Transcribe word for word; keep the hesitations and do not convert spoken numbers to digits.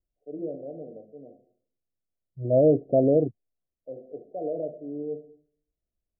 Frío, ¿no? Me imagino. No, es calor. Es, es calor aquí.